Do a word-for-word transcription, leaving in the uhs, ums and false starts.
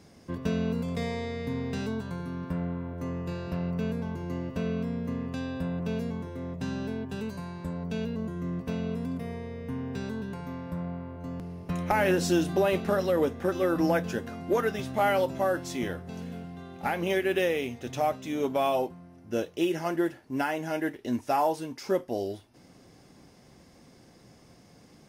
Hi, this is Blaine Pertler with Pertler Electric. What are these pile of parts here? I'm here today to talk to you about the eight hundred, nine hundred, and one thousand triple